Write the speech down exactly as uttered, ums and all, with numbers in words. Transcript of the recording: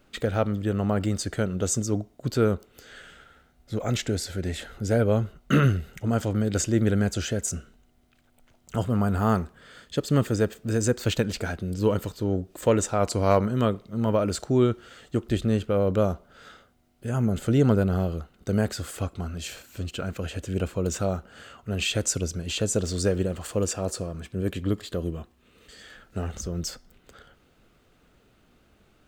Möglichkeit haben, wieder normal gehen zu können. Und das sind so gute so Anstöße für dich selber, um einfach mehr, das Leben wieder mehr zu schätzen. Auch mit meinen Haaren. Ich habe es immer für selbst, selbstverständlich gehalten, so einfach so volles Haar zu haben. Immer, immer war alles cool, juckt dich nicht, bla bla bla. Ja, man, verlier mal deine Haare. Da merkst du, fuck man, ich wünschte einfach, ich hätte wieder volles Haar. Und dann schätzt du das mehr. Ich schätze das so sehr, wieder einfach volles Haar zu haben. Ich bin wirklich glücklich darüber. Na, so und